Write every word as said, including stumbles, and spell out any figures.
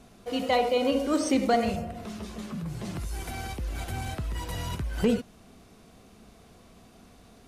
की Titanic to ship बनी।